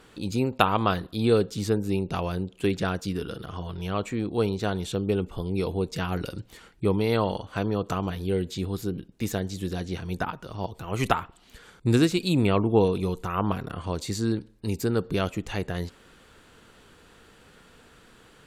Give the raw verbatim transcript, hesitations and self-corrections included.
已经打满一二剂，甚至已经打完追加剂的人，然后你要去问一下你身边的朋友或家人有没有还没有打满一二剂或是第三剂追加剂还没打的，赶快去打。你的这些疫苗如果有打满，其实你真的不要去太担心。